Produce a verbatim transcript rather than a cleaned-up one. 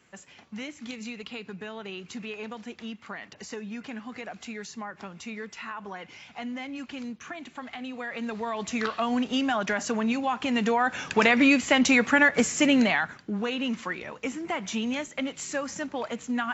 This gives you the capability to be able to e-print, so you can hook it up to your smartphone, to your tablet, and then you can print from anywhere in the world to your own email address. So when you walk in the door, whatever you've sent to your printer is sitting there waiting for you. Isn't that genius? And it's so simple. It's not